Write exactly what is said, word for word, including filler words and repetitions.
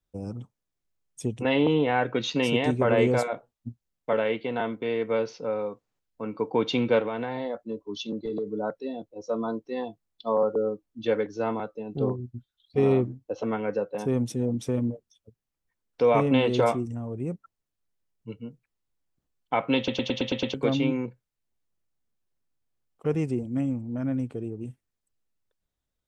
यार, सिटी नहीं यार, कुछ नहीं है सिटी के पढ़ाई बढ़िया का। स्कूल। पढ़ाई के नाम पे बस अ, उनको कोचिंग करवाना है, अपने कोचिंग के लिए बुलाते हैं, पैसा मांगते हैं। और अ, जब एग्जाम आते हैं तो अ, सेम पैसा मांगा जाता है। सेम सेम सेम तो सेम आपने यही चौ चीज यहाँ हो रही है। हम्म, आपने कम कोचिंग। करी थी नहीं, मैंने नहीं करी अभी।